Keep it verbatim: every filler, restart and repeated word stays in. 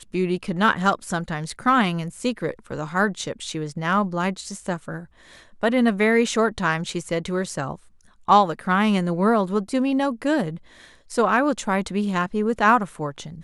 Beauty could not help sometimes crying in secret for the hardships she was now obliged to suffer, but in a very short time she said to herself, "All the crying in the world will do me no good, so I will try to be happy without a fortune."